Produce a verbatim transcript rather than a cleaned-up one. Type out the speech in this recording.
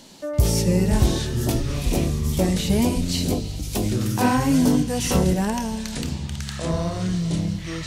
Será que a gente ainda será?